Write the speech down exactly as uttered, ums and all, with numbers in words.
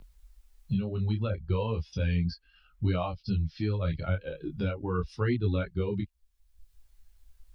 You know, when we let go of things, we often feel like I, that we're afraid to let go because